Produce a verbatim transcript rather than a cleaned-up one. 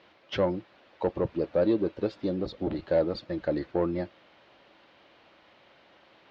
Chong, copropietarios de tres tiendas ubicadas en California.